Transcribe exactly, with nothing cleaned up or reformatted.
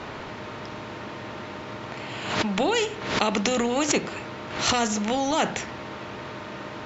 бой абдурозик хасбулат